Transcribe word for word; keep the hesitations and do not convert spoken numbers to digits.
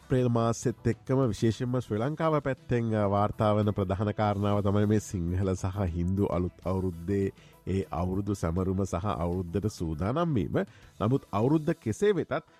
අප්‍රේල් මාසෙත් එක්කම විශේෂයෙන්ම ශ්‍රී ලංකාව පැත්තෙන් වාර්තා වෙන ප්‍රධාන කාරණාව තමයි මේ සිංහල සහ හින්දු අලුත් අවුරුද්දේ ඒ අවුරුදු සැමරුම සහ අවුරුද්දට සූදානම් වීම. නමුත් අවුරුද්ද කෙසේ වෙතත්